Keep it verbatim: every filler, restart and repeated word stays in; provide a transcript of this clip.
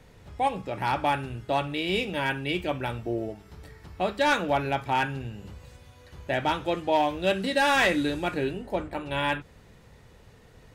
ป้องสถาบันตอนนี้งานนี้กำลังบูมเขาจ้างวันละพันแต่บางคนบอกเงินที่ได้หรือมาถึงคนทำงาน